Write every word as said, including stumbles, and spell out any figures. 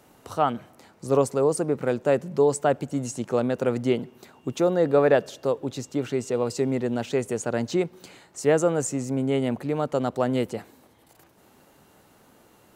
Пхан. Взрослой особи пролетает до ста пятидесяти километров в день. Ученые говорят, что участившееся во всем мире нашествие саранчи связано с изменением климата на планете.